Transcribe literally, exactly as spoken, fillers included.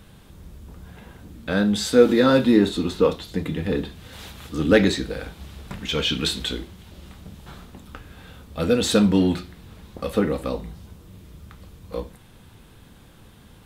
And so the idea sort of starts to think in your head, there's a legacy there, which I should listen to. I then assembled a photograph album of